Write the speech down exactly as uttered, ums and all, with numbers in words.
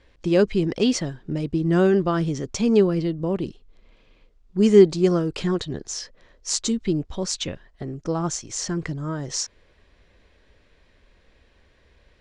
The opium eater may be known by his attenuated body, withered yellow countenance, stooping posture, and glassy sunken eyes.